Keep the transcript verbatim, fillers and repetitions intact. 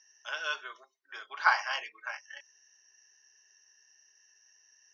เออเออเดี๋ยวกูเดี๋ยวกูถ่ายให้เดี๋ยวกูถ่ายให้